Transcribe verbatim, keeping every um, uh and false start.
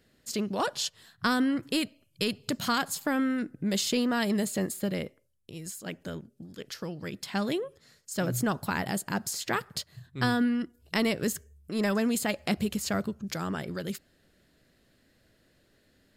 watch. Um, it it departs from Mishima in the sense that it is like the literal retelling, so mm. it's not quite as abstract. Mm. Um, and it was, you know, when we say epic historical drama, it really